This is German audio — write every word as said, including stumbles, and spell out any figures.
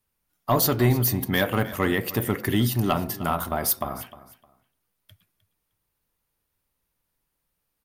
Außerdem sind mehrere Projekte für Griechenland nachweisbar.